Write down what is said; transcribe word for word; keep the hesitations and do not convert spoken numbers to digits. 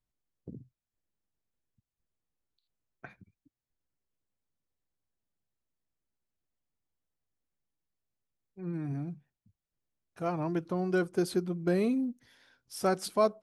Uhum. Caramba, então deve ter sido bem satisfatório